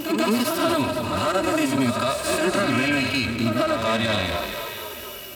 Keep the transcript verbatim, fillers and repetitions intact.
స్థలం భారతదేశం యొక్క సెంట్రల్ రైల్వేకి విధాన కార్యాలయం.